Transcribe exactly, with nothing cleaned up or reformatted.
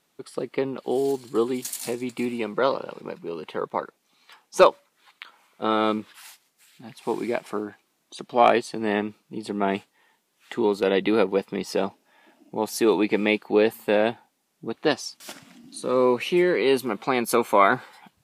Looks like an old, really heavy-duty umbrella that we might be able to tear apart. So, um, that's what we got for supplies, and then these are my tools that I do have with me, so we'll see what we can make with, uh, with this. So here is my plan so far.